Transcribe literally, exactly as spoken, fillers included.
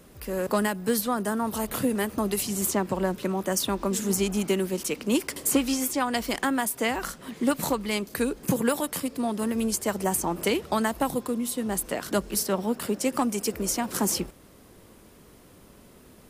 qu'on a besoin d'un nombre accru maintenant de physiciens pour l'implémentation, comme je vous ai dit, des nouvelles techniques. Ces physiciens, on a fait un master. Le problème que pour le recrutement dans le ministère de la Santé, on n'a pas reconnu ce master. Donc ils sont recrutés comme des techniciens principaux.